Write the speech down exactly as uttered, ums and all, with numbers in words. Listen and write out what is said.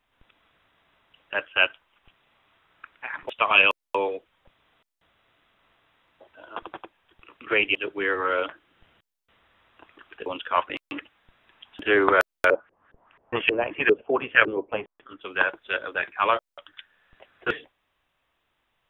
That's that Apple style uh, gradient that we're uh, the one's copying. To uh, actually, there are forty-seven replacements of that uh, of that color. This